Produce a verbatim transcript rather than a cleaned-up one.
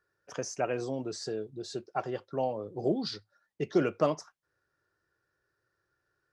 est-ce la raison de, ce, de cet arrière-plan euh, rouge, et que le peintre